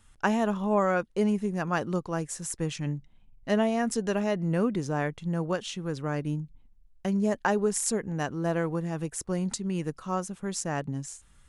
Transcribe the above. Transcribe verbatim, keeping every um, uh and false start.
I had a horror of anything that might look like suspicion, and I answered that I had no desire to know what she was writing, and yet I was certain that letter would have explained to me the cause of her sadness.